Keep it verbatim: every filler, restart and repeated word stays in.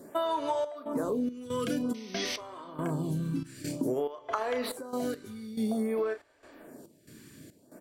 我有我的地方，我爱上一位